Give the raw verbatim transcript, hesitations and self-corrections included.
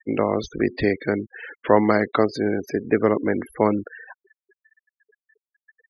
laws to be taken from my constituency development fund